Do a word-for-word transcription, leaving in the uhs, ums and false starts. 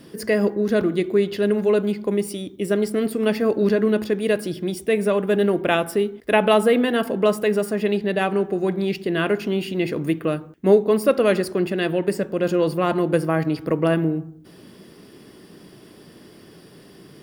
úřadu děkuji členům volebních komisí i zaměstnancům našeho úřadu na přebíracích místech za odvedenou práci, která byla zejména v oblastech zasažených nedávnou povodní ještě náročnější než obvykle. Mohu konstatovat, že skončené volby se podařilo zvládnout bez vážných problémů.